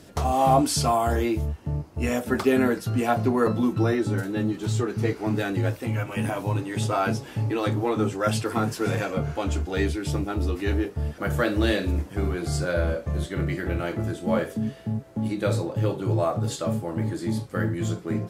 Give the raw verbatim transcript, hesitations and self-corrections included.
Oh, I'm sorry. Yeah, for dinner, it's you have to wear a blue blazer, and then you just sort of take one down. You I think I might have one in your size. You know, like one of those restaurants where they have a bunch of blazers. Sometimes they'll give you. My friend Lynn, who is uh, is going to be here tonight with his wife, he does a, he'll do a lot of this stuff for me because he's very musically